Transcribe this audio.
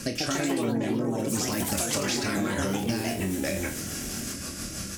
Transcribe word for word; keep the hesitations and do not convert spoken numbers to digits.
Like trying to remember what it was like the first time I heard that, and, and